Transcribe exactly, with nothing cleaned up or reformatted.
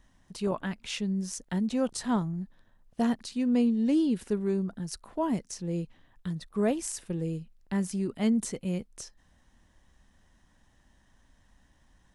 your actions and your tongue, that you may leave the room as quietly and gracefully as you enter it.